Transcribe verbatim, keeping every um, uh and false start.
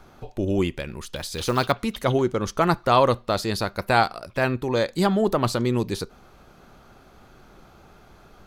loppuhuipennus tässä. Se on aika pitkä huipennus, kannattaa odottaa siihen saakka. Tämä, tämän tulee ihan muutamassa minuutissa.